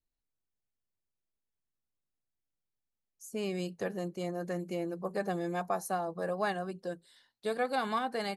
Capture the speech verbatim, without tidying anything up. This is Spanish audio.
Sí, Víctor, te entiendo, te entiendo, porque también me ha pasado. Pero bueno, Víctor, yo creo que vamos a tener